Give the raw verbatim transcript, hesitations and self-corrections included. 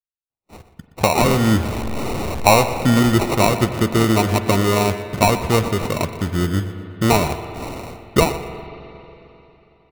Vor allem Außen gestaltet Viertel, man hat dann ja Bauprozesse abgegeben. Naja.